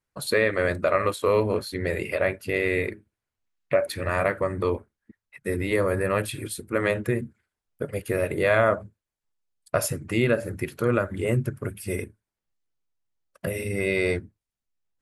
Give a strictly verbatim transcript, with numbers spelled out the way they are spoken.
no sé, me vendaran los ojos y me dijeran que reaccionara cuando es de día o es de noche, yo simplemente pues, me quedaría a sentir, a sentir todo el ambiente, porque eh,